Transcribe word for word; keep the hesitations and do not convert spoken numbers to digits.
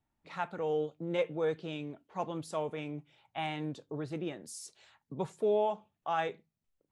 capital, networking, problem solving, and resilience. Before I